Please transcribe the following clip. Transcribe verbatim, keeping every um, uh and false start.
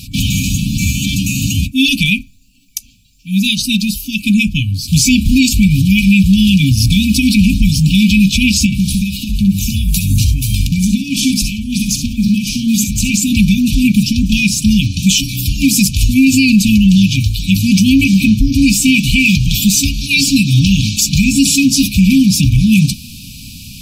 Look at it was actually just fucking hippos. You see police people waiting with warnings, going towards hippos engaging in a chase sequence with a fucking shotgun. There's a guy shoots arrows that spawn mushrooms that takes on a gunfight controlled by a slug. The show follows this crazy internal logic. If we dream it, we can probably see it here, but for some reason it works. There's a sense of coherency behind